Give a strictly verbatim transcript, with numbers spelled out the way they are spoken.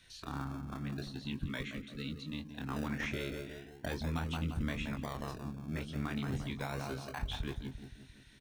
Um, I mean, this is information to the internet, and I want to share as much information about making money with you guys as absolutely